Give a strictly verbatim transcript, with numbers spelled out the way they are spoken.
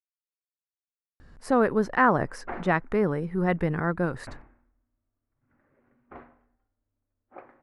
So it was Alex, Jack Bailey, who had been our ghost.